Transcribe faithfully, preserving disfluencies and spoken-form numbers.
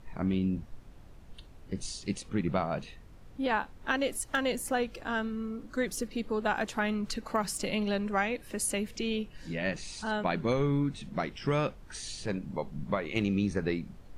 I mean, it's it's pretty bad. Yeah, and it's and it's like um, groups of people that are trying to cross to England, right, for safety. Yes, um, by boat, by trucks, and by any means that they